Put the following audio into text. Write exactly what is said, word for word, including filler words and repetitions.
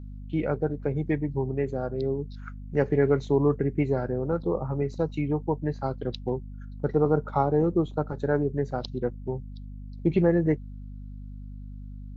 कि अगर कहीं पे भी घूमने जा रहे हो या फिर अगर सोलो ट्रिप ही जा रहे हो ना, तो हमेशा चीजों को अपने साथ रखो। मतलब अगर खा रहे हो तो उसका कचरा भी अपने साथ ही रखो, क्योंकि मैंने